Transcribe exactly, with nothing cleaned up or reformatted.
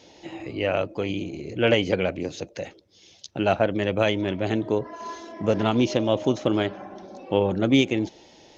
या कोई लड़ाई झगड़ा भी हो सकता है। अल्लाह हर मेरे भाई मेरे बहन को बदनामी से महफूज फरमाए और नबी करीम